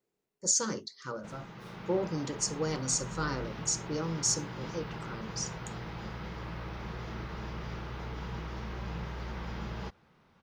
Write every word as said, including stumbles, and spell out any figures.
The site, however, broadened its awareness of violence beyond simple hate crimes.